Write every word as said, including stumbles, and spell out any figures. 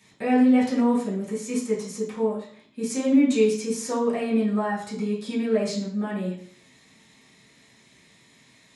Early left an orphan with a sister to support, he soon reduced his sole aim in life to the accumulation of money.